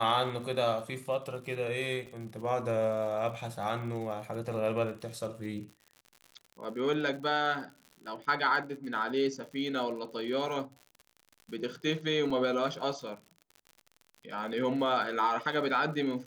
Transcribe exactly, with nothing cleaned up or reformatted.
عنه كده في فترة كده، ايه كنت بقعد ابحث عنه وعلى الحاجات الغريبة اللي بتحصل فيه. وبيقول لك بقى لو حاجة عدت من عليه سفينة ولا طيارة بتختفي وما بيلاقاش أثر. يعني هما الع- حاجة بتعدي من